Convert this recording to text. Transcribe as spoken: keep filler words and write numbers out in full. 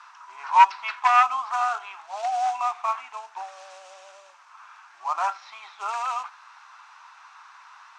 Et vos petits pas, nous arriverons la faridondon. Voilà six heures.